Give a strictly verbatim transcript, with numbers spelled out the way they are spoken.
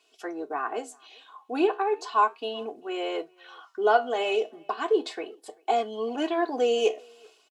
for you guys. We are talking with Lovely Body Treats, and literally